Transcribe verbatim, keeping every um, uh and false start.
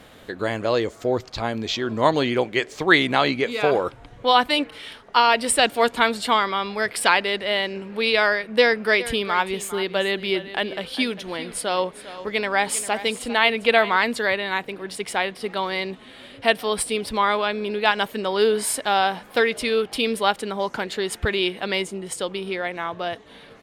At Grand Valley, a fourth time this year. Normally you don't get three, now you get yeah. four. Well, I think I uh, just said fourth time's a charm. Um, we're excited, and we are. They're a great they're team, a great obviously, team, obviously, but it'd be a, a, a huge win. So we're gonna rest, I think, tonight and get our minds right, and I think we're just excited to go in head full of steam tomorrow. I mean, we got nothing to lose. Uh, thirty-two teams left in the whole country. It's pretty amazing to still be here right now, but